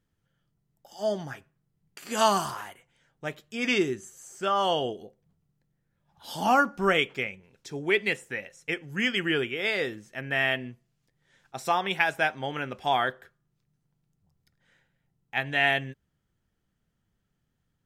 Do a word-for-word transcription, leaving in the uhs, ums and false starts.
Oh my God. Like, it is so heartbreaking to witness this. It really, really is. And then Asami has that moment in the park. And then